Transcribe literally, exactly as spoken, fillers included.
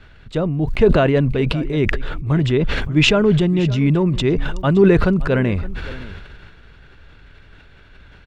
च्या मुख्य कार्यांपैकी एक म्हणजे विषाणूजन्य जीनोमचे अनुलेखन करणे.